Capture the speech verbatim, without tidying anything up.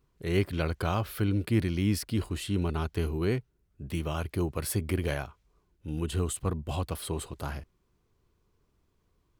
ایک لڑکا فلم کی ریلیز کی خوشی مناتے ہوئے دیوار کے اوپر سے گر گیا۔ مجھے اس پر بہت افسوس ہوتا ہے۔